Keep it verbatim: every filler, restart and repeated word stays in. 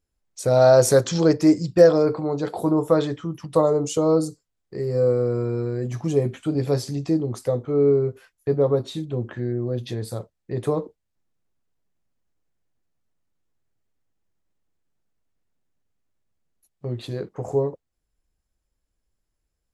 Ça, ça a toujours été hyper, euh, comment dire, chronophage et tout, tout le temps la même chose. Et, euh, et du coup, j'avais plutôt des facilités, donc c'était un peu rébarbatif. Donc, euh, ouais, je dirais ça. Et toi? Ok, pourquoi?